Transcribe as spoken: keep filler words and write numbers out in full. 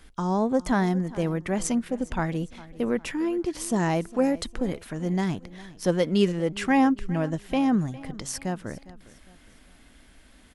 All the time that they were dressing for the party, they were trying to decide where to put it for the night, so that neither the tramp nor the family could discover it.